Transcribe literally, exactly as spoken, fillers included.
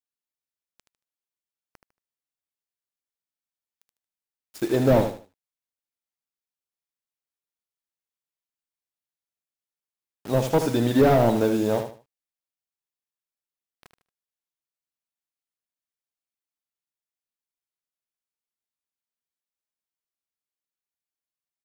C'est énorme. Non, je pense que c'est des milliards à mon avis. Hein.